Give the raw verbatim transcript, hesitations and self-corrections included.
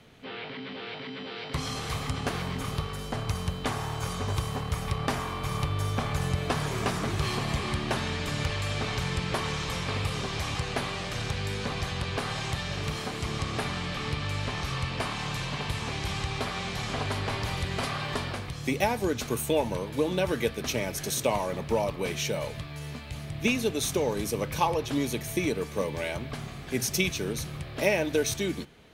The average performer will never get the chance to star in a Broadway show. These are the stories of a college music theater program, its teachers, and their students.